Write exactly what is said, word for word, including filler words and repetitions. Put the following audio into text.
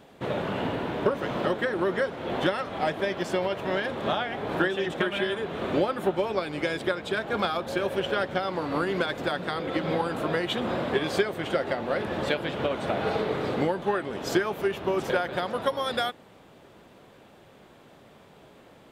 Perfect. Okay, real good. John, I thank you so much, my man. All right. Greatly appreciate it. Wonderful boat line. You guys got to check them out. sailfish dot com or marine max dot com to get more information. It is sailfish dot com, right? sailfish boats dot com. More importantly, sailfish boats dot com or come on down.